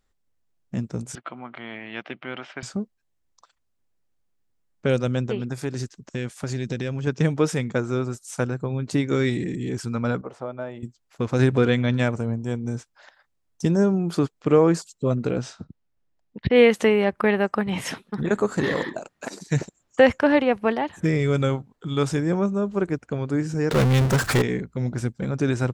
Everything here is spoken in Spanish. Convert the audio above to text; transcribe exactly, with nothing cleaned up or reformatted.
Entonces, como que ya te pierdes eso. Pero también, también Sí. te felicito, te facilitaría mucho tiempo si en caso sales con un chico y, y es una mala persona y fue fácil poder engañarte, ¿me entiendes? Tiene un- sus pros y sus contras. Sí, estoy de acuerdo con eso. Yo escogería volar. ¿Tú escogerías volar? Sí, bueno, los idiomas no, porque como tú dices, hay herramientas que como que se pueden utilizar